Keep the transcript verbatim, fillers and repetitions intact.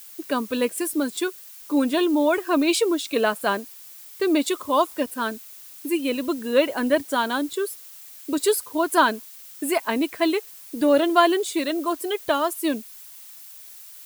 کمپلیکسس منٛز چھ کونجل موڑ ہمیشہٕ مشکل آسان، تہٕ مےٚ چھ خوف گژھان ز ییٚلہ بہٕ گٲڑۍ انٛدر ژانان چھس بہٕ چھس کھوژان ز انہِ كھلہِ دورن والین شرین گوٚژھ نہٕ ٹاس یُن۔